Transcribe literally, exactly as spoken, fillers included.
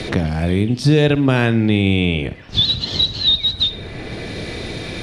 Karin Germani.